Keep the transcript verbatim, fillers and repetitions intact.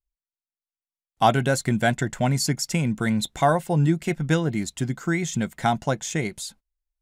Autodesk Inventor twenty sixteen brings powerful new capabilities to the creation of complex shapes.